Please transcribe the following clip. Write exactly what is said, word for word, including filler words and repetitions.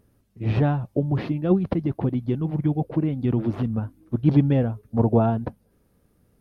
J Umushinga w'Itegeko rigena uburyo bwo kurengera ubuzima bw'ibimera mu Rwanda